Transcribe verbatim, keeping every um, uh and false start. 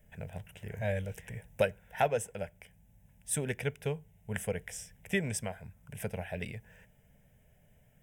احنا بحلقة اليوم. هاي كتير. طيب حاب اسألك سوق الكريبتو والفوركس كتير بنسمعهم بالفترة الحالية،